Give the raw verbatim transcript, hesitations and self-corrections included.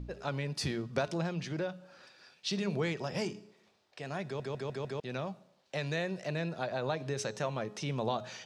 I mean, to Bethlehem, Judah. She didn't wait like, hey, can I go, go, go, go, go, you know? And then, and then I, I like this, I tell my team a lot.